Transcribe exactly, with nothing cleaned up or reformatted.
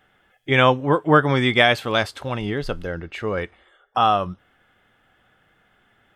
You know, we're working with you guys for the last twenty years up there in Detroit. Um,